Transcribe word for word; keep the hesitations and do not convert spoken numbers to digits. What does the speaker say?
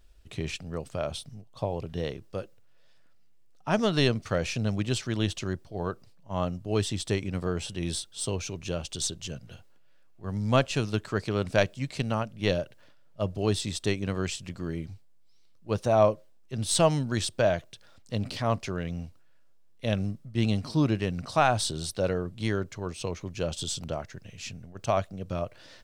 education real fast, and we'll call it a day. But I'm of the impression, and we just released a report on Boise State University's social justice agenda, where much of the curriculum, in fact, you cannot get a Boise State University degree without, in some respect, encountering and being included in classes that are geared towards social justice indoctrination. We're talking about